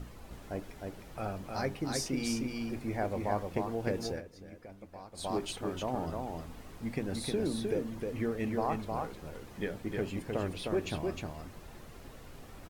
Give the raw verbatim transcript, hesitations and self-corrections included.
Like, like um, I can I see, see if you have if a Vox-capable headset, and you've got the box switch turned on, on, you can assume, you can assume that, that you're in Vox mode. Yeah, because yeah, you've because turned the switch on. Switch on.